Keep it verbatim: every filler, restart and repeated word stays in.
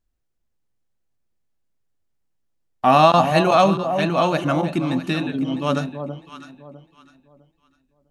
اه حلو قوي، حلو قوي، احنا ممكن ننتقل للموضوع ده.